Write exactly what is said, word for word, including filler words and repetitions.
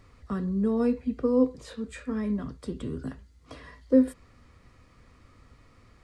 annoy people, so try not to do that. The